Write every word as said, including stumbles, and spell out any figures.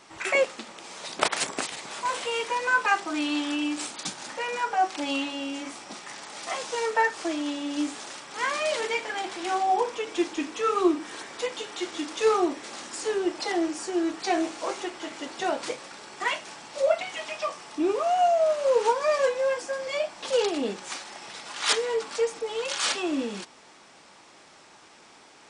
Okay. Okay, turn them back, please. Turn them back, please. Hi, turn them back, please. Hi, udah kena yo. Chu chu chu chu. Chu chu chu chu chu. Su Cheng, Su Cheng. Oh, chu chu chu chu. Hi. Oh, chu chu chu chu. Ooh, wow, you are so naked. You are just naked.